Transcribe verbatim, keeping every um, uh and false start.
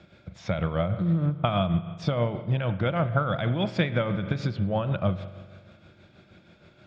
et cetera. Mm-hmm. Um, so, you know, good on her. I will say, though, that this is one of